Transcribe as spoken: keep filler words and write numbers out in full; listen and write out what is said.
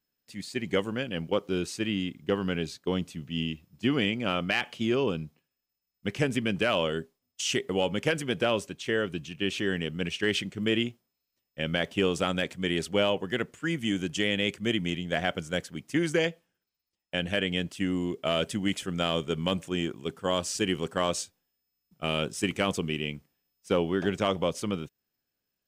to city government and what the city government is going to be doing. Uh, Matt Keel and Mackenzie Mendel are, cha- well, Mackenzie Mendel is the chair of the Judiciary and Administration Committee, and Matt Keel is on that committee as well. We're going to preview the J and A committee meeting that happens next week, Tuesday, and heading into uh, two weeks from now, the monthly La Crosse, City of La Crosse uh, City Council meeting. So we're going to talk about some of the